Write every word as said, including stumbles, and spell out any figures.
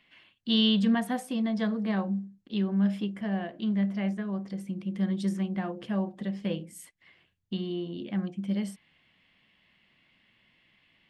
e de uma assassina de aluguel. E uma fica indo atrás da outra, assim, tentando desvendar o que a outra fez. E é muito interessante.